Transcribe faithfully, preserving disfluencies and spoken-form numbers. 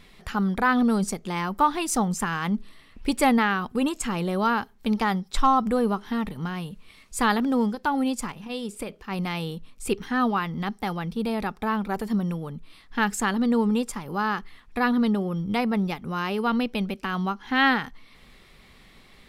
ทำร่างรัฐธรรมนูญเสร็จแล้วก็ให้ส่งศาลพิจารณาวินิจฉัยเลยว่าเป็นการชอบด้วยวรรคห้าหรือไม่ศาลรัฐธรรมนูญก็ต้องวินิจฉัยให้เสร็จภายในสิบห้าวันนับแต่วันที่ได้รับร่างรัฐธรรมนูญหากศาลรัฐธรรมนูญวินิจฉัยว่าร่างรัฐธรรมนูญได้บัญญัติไว้ว่าไม่เป็นไปตามวรรคห้า